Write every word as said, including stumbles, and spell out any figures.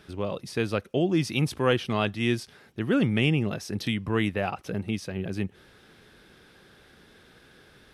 as well. He says, like, all these inspirational ideas, they're really meaningless until you breathe out. And he's saying, as in,